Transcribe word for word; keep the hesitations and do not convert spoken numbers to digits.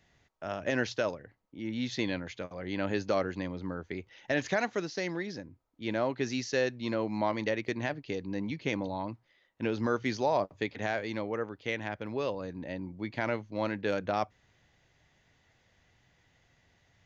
uh, Interstellar. You, you've seen Interstellar. You know, his daughter's name was Murphy. And it's kind of for the same reason, you know, because he said, you know, mommy and daddy couldn't have a kid. And then you came along and it was Murphy's Law. If it could have, you know, whatever can happen will. And, and we kind of wanted to adopt